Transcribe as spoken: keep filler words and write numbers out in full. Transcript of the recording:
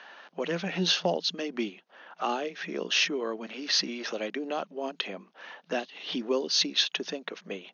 Whatever his faults may be, I feel sure when he sees that I do not want him, that he will cease to think of me,